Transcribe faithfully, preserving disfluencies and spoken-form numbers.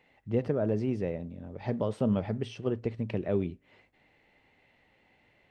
دي هتبقى لذيذة يعني. انا بحب اصلا، ما بحب الشغل التكنيكال قوي.